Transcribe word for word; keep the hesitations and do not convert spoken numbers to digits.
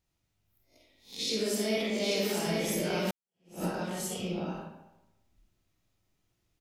She was later deified as the goddess Eva.